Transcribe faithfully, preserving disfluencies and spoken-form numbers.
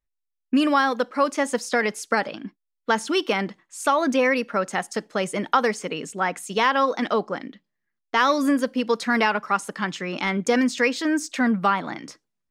Meanwhile, the protests have started spreading. Last weekend, solidarity protests took place in other cities like Seattle and Oakland. Thousands of people turned out across the country, and demonstrations turned violent.